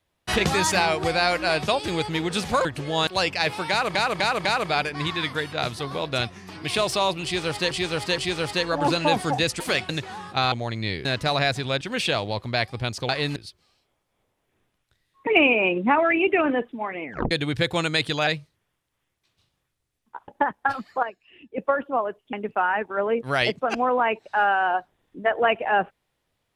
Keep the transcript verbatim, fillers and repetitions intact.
Pick this out without uh, adulting with me, which is perfect one. Like, I forgot about, got, got about it, and he did a great job, so well done. Michelle Salzman, she is our state, she is our state, she is our state representative for District uh, Morning News. Uh, Tallahassee Ledger. Michelle, welcome back to the Pensacola in News. Morning. How are you doing this morning? Good. Did we pick one to make you lay? I'm like, first of all, it's ten to five, really. Right. It's more like uh, that, like a